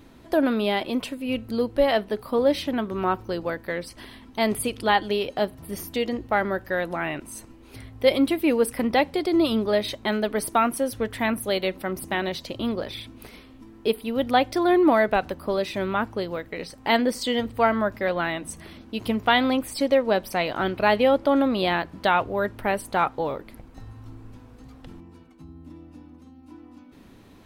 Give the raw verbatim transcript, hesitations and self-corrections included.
Autonomia interviewed Lupe of the Coalition of Immokalee Workers and Citlali of the Student Farmworker Alliance. The interview was conducted in English and the responses were translated from Spanish to English. If you would like to learn more about the Coalition of Immokalee Workers and the Student Farmworker Alliance, you can find links to their website on radio autonomia dot wordpress dot org.